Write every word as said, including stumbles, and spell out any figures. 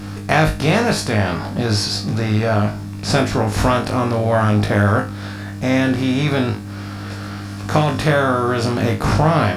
Afghanistan is the uh, central front on the war on terror, and he even called terrorism a crime.